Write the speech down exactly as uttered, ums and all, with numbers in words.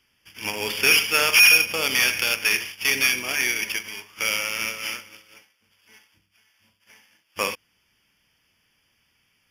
Мусиш завжди пам'ятати, стіни мають вуха.